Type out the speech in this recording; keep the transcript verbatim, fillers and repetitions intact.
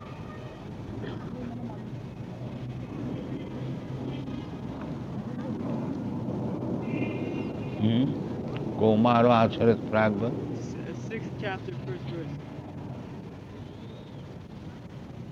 Mm-hmm. Gomaro acele fragment. Sixth chapter, first verse.